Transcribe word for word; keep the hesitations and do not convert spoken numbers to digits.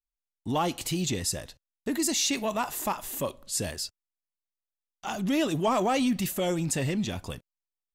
Like T J said. Who gives a shit what that fat fuck says? Uh, really, why, why are you deferring to him, Jacqueline?